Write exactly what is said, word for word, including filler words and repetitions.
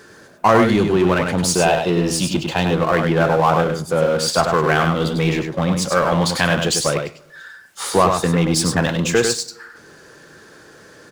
arguably, when it comes to that, is you could kind of argue that a lot of the stuff around those major points are almost kind of just like fluff and maybe some kind of interest.